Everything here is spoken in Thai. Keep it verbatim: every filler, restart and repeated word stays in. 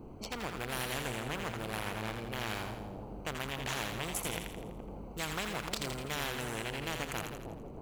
ไม่ใช่หมดเวลาแล้วหรือยังไม่หมดเวลาแล้วนี่นาแต่มันยังถ่ายไม่เสร็จยังไม่หมดคิวนาเลยแล้วนี่นาจะกลับ